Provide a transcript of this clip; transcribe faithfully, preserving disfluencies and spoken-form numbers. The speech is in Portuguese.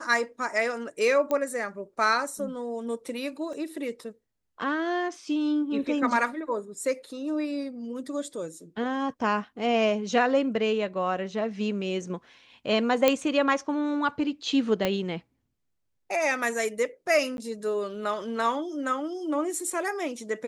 Aí pa- eu, eu, por exemplo, passo no, no trigo e frito. Ah, sim, E fica entendi. maravilhoso, sequinho e muito gostoso. Ah, tá. É, já lembrei agora, já vi mesmo. É, mas aí seria mais como um aperitivo daí, né? É, mas aí depende do. Não, não, não, não necessariamente.